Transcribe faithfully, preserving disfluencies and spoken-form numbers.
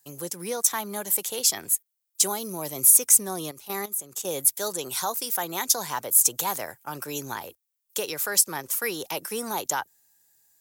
with real-time notifications. Join more than six million parents and kids building healthy financial habits together on Greenlight. Get your first month free at greenlight dot com.